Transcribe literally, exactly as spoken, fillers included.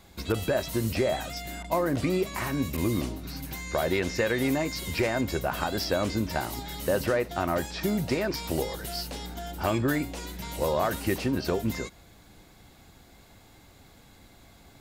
The best in jazz, R and B, and blues. Friday and Saturday nights, jam to the hottest sounds in town. That's right, on our two dance floors. Hungry? Well, our kitchen is open till